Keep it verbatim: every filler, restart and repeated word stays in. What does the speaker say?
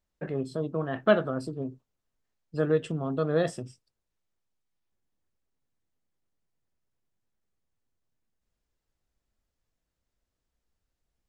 que soy todo un experto, así que ya lo he hecho un montón de veces.